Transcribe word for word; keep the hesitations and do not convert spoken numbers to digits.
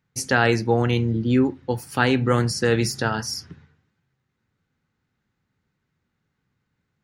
The Grey Star is worn in lieu of five bronze service stars.